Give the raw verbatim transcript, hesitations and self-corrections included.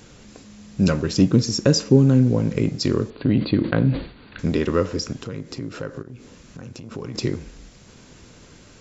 Number sequence is S four nine one eight zero three two N, and date of birth is the twenty-second of February nineteen forty-two.